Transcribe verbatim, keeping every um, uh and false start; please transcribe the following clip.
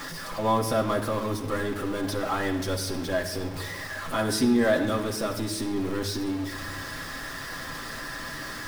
Alongside my co-host Bernie Permenter, I am Justin Jackson. I'm a senior at Nova Southeastern University.